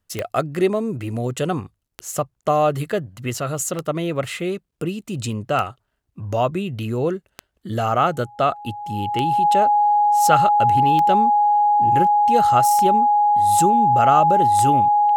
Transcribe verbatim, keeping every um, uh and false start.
स्य अग्रिमं विमोचनं सप्ताधिकद्विसहस्रतमे वर्षे प्रीति जिन्ता, बाबी डियोल्, लारा दत्ता इत्येतैः च सह अभिनीतं नृत्यहास्यं ज़ूम् बराबर ज़ूम्।